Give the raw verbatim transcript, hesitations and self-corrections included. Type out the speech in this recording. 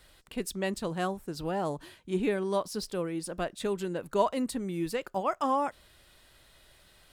kids' mental health as well. You hear lots of stories about children that have got into music or art